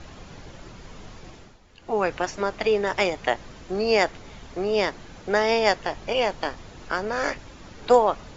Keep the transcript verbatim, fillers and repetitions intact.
Ой, посмотри на это. Нет, нет, на это, это. Она, то,